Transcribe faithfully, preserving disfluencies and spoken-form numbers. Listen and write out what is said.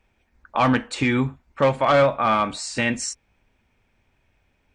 Arma two profile um, since